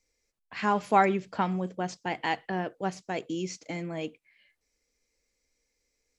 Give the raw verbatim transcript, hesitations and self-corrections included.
how far you've come with West by uh, West by East, and like